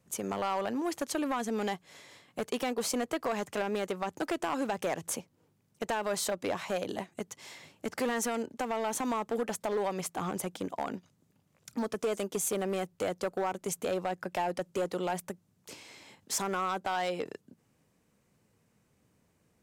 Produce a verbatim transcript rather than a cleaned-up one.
siinä mä laulan. Muistan, että se oli vaan semmoinen, että ikään kuin siinä tekohetkellä mä mietin vaan, että okei, tää on hyvä kertsi. Ja tää voisi sopia heille. Että et kyllähän se on tavallaan samaa puhdasta luomistahan sekin on. Mutta tietenkin siinä miettii, että joku artisti ei vaikka käytä tietynlaista sanaa tai